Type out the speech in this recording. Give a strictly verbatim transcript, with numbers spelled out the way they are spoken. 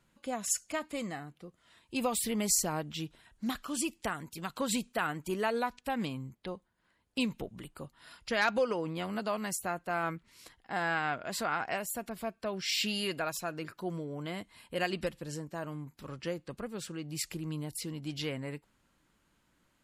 che ha scatenato i vostri messaggi, ma così tanti, ma così tanti, l'allattamento in pubblico. Cioè a Bologna una donna è stata eh, insomma, è stata fatta uscire dalla sala del comune, era lì per presentare un progetto proprio sulle discriminazioni di genere.